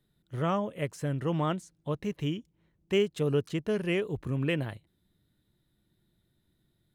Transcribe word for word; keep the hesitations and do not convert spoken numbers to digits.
ᱨᱟᱣ ᱮᱠᱥᱚᱱᱼᱨᱳᱢᱟᱱᱥ ᱚᱛᱷᱤᱫᱷᱤ ᱛᱮ ᱪᱚᱞᱚᱛ ᱪᱤᱛᱟᱹᱨ ᱨᱮ ᱩᱯᱨᱩᱢ ᱞᱮᱱᱟᱭ ᱾